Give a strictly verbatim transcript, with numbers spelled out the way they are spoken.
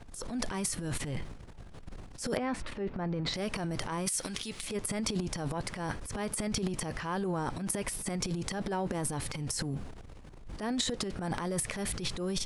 und Eiswürfel. Zuerst füllt man den Shaker mit Eis und gibt vier Zentiliter Wodka, zwei Zentiliter Kahlua und sechs Zentiliter Blaubeersaft hinzu. Dann schüttelt man alles kräftig durch